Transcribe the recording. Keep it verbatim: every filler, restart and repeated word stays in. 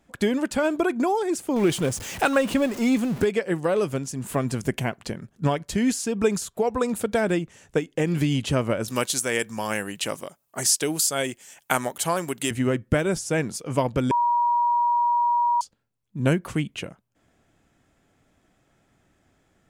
do in return, but ignore his foolishness and make him an even bigger irrelevance in front of the captain. Like two siblings squabbling for daddy, they envy each other as much as they admire each other. I still say Amok Time would give you a better sense of our belief. No creature.